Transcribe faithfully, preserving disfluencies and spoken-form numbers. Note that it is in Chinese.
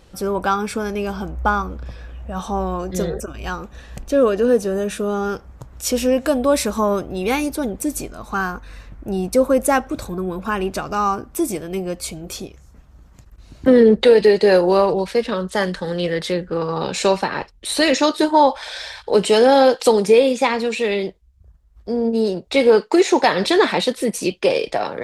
觉得我刚刚说的那个很棒，然后怎么怎么样、嗯、就是我就会觉得说其实更多时候你愿意做你自己的话，你就会在不同的文化里找到自己的那个群体。嗯，对对对，我我非常赞同你的这个说法。所以说最后我觉得总结一下，就是你这个归属感真的还是自己给的。